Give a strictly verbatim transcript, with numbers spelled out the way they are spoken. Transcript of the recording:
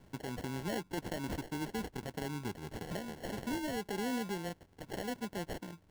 Никто не знает, кто сами счастливый случай, который они идут. Да? Смена — это реальный билет. Абсолютно точно.